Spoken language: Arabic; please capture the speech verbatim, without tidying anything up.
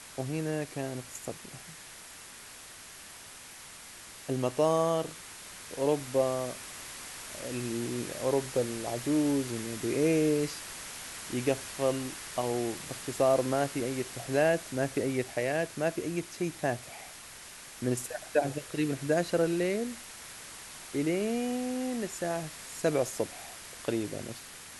وهنا كانت الصدمة. المطار أوروبا أوروبا العجوز ومدري إيش يقفل، أو باختصار ما في أي رحلات، ما في أي حياة، ما في أي شيء فاتح من الساعة تقريبا إحدى عشر الليل إلين الساعة سبعة الصبح تقريبا.